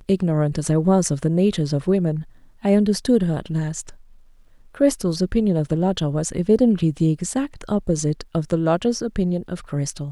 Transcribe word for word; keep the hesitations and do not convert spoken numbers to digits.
Ignorant as I was of the natures of women, I understood her at last. Cristel's opinion of the lodger was evidently the exact opposite of the lodger's opinion of Cristel.